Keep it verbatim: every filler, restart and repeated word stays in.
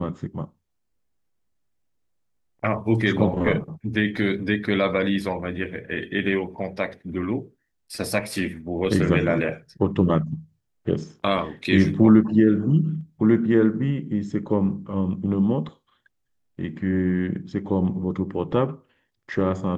automatiquement. Ah, ok, Je donc euh, comprends. dès que dès que la balise, on va dire, est- elle est au contact de l'eau, ça s'active, vous recevez Exactement. l'alerte. Automatique. Yes. Ah, ok, Et je pour le comprends. P L B, pour le P L B, et c'est comme euh, une montre et que c'est comme votre portable. Tu as ça